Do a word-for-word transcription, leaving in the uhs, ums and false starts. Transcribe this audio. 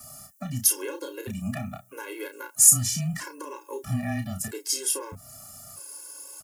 那你主要的那个灵感的来源呢，是先看到了 OpenAI 的这个计算。